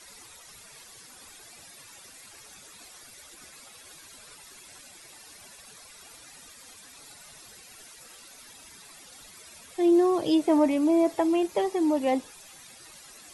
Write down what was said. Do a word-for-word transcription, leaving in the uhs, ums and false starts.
Ay no, ¿y se murió inmediatamente o se murió al